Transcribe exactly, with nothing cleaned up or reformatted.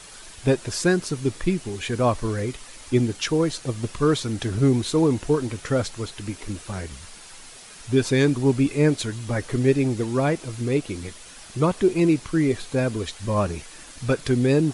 that the sense of the people should operate in the choice of the person to whom so important a trust was to be confided. This end will be answered by committing the right of making it, not to any pre-established body, but to men